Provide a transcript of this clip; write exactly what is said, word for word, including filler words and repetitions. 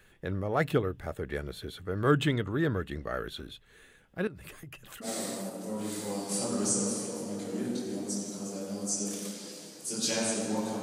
and molecular pathogenesis of emerging and re-emerging viruses. I didn't think I'd get through. I'm working for some risk of my career, to be honest, because I know it's a, it's a chance that more